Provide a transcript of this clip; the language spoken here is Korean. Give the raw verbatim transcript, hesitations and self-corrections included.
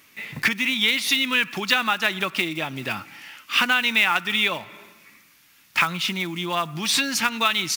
그들이 예수님을 보자마자 이렇게 얘기합니다. 하나님의 아들이여, 당신이 우리와 무슨 상관이